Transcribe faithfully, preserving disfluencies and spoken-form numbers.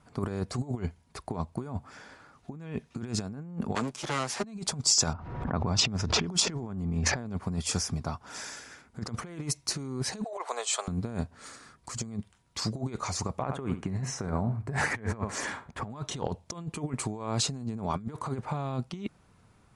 노래 두 곡을 듣고 왔고요. 오늘 의뢰자는 원키라 새내기 청취자라고 하시면서 칠구칠구 번님이 사연을 보내주셨습니다. 일단 플레이리스트 세 곡을 보내주셨는데 그중에 두 곡의 가수가 빠져 있긴 했어요. 네, 그래서 정확히 어떤 쪽을 좋아하시는지는 완벽하게 파악이